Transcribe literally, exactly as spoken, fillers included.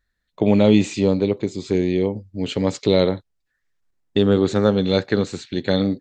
como una visión de lo que sucedió mucho más clara. Y me gustan también las que nos explican